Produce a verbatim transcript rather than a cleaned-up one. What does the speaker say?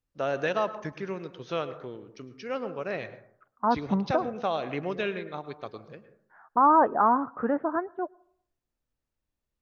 나 내가 듣기로는 도서관 그 좀 줄여놓은 거래. 아, 지금 확장 진짜? 공사 리모델링 하고 있다던데. 아, 아, 그래서 한쪽